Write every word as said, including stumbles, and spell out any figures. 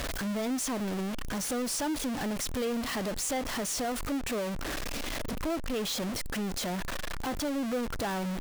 and then suddenly, as though something unexplained had upset her self-control, the poor patient creature utterly broke down